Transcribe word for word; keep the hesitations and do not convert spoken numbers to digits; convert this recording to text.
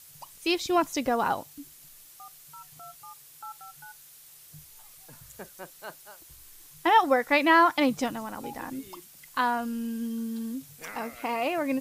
See if she wants to go out. I'm at work right now, and I don't know when I'll be done. Um, okay, we're gonna